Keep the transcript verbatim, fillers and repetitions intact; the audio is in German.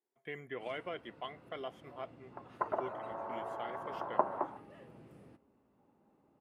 Nachdem die Räuber die Bank verlassen hatten, wurde die Polizei verständigt.